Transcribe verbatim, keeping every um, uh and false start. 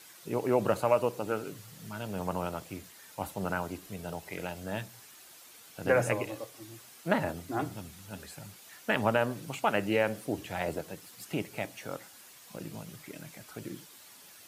jobbra szavazott, az már nem nagyon van olyan, aki azt mondaná, hogy itt minden oké okay lenne. De leszavazott akkor. Nem, nem, nem, nem hiszem. Nem, hanem most van egy ilyen furcsa helyzet, egy state capture, hogy mondjuk ilyeneket, hogy